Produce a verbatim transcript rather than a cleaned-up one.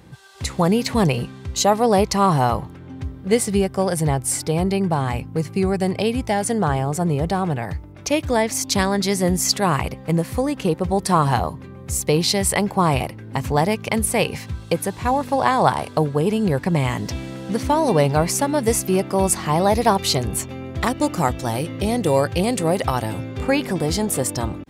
twenty twenty Chevrolet Tahoe. This vehicle is an outstanding buy with fewer than eighty thousand miles on the odometer. Take life's challenges in stride in the fully capable Tahoe. Spacious and quiet, athletic and safe, it's a powerful ally awaiting your command. The following are some of this vehicle's highlighted options: Apple CarPlay and or Android Auto, pre-collision system,